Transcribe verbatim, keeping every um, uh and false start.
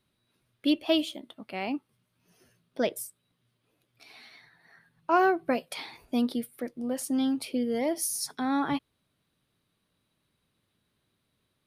Be patient, okay? Please. All right. Thank you for listening to this. Uh, I